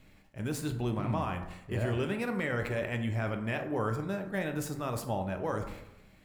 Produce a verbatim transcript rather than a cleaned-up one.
And this just blew my mind. If yeah. you're living in America and you have a net worth, and that, granted, this is not a small net worth,